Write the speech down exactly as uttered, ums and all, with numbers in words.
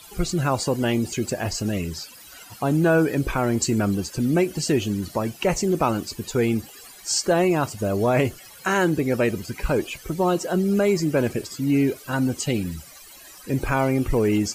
person household names through to S M Es. I know empowering team members to make decisions by getting the balance between staying out of their way and being available to coach provides amazing benefits to you and the team. Empowering employees